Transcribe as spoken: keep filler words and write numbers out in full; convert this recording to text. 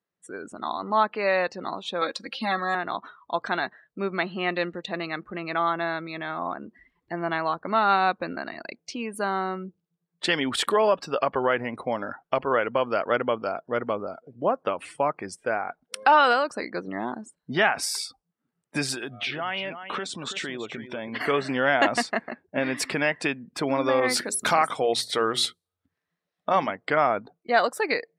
and I'll unlock it and I'll show it to the camera and I'll I'll kind of move my hand in pretending I'm putting it on them, you know, and and then I lock them up and then I like tease them. Jamie, scroll up to the upper right hand corner, upper right, above that, right above that, right above that. What the fuck is that? Oh, that looks like it goes in your ass. Yes. This is a giant, giant Christmas, Christmas tree looking tree thing that goes in your ass, and it's connected to one of Merry those Christmas. cock holsters. Oh my god. Yeah, it looks like it